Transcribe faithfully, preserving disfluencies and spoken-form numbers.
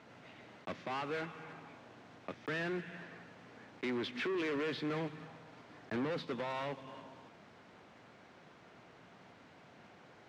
a father, a friend. He was truly original, and most of all,